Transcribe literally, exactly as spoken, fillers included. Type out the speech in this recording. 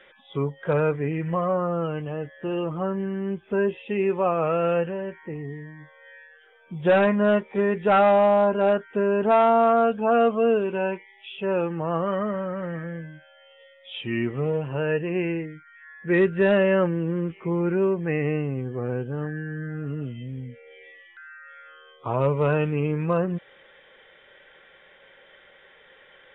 सुख विमानस हंस शिवारते जनक जारत राघव रक्षमान शिव हरे विजयम कुरु मे वरम अवनि मन